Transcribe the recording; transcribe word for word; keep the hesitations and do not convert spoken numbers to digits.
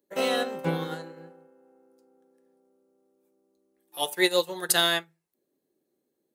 and one. All three of those one more time.